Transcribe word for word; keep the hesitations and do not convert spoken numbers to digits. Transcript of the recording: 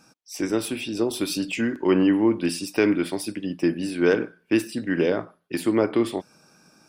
Ces insuffisances se situent au niveau des systèmes de sensibilité visuelle, vestibulaire et somato-sensible.